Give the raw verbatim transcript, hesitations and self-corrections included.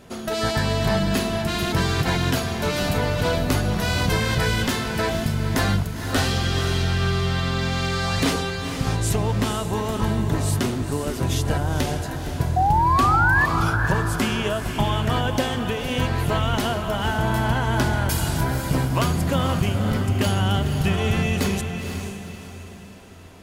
Sag mal, warum bist du in großer Stadt? Hat's dir auf einmal dein Weg verwahrt? Wenn's kein Wind gab,